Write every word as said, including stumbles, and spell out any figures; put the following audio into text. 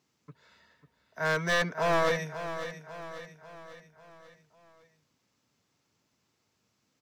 And then I